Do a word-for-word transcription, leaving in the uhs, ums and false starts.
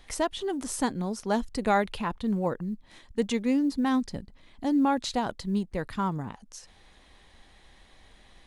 exception of the sentinels left to guard Captain Wharton, the dragoons mounted and marched out to meet their comrades.